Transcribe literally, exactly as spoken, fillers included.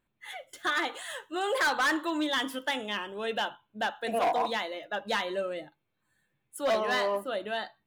ใช่มึงแถวบ้านกูมีร้านชุดแต่งงานเว้ยแบบแบบเป็นสตูใหญ่เลยแบบใหญ่เลยอ่ะสวยด้วยสวยด้วย